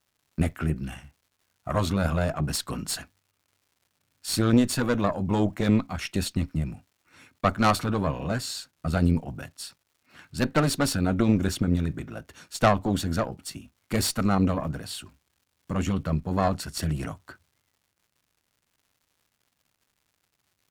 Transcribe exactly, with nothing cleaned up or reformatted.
Neklidné, rozlehlé a bez konce. Silnice vedla obloukem až těsně k němu. Pak následoval les a za ním obec. Zeptali jsme se na dům, kde jsme měli bydlet. Stál kousek za obcí. Kestr nám dal adresu. Prožil tam po válce celý rok.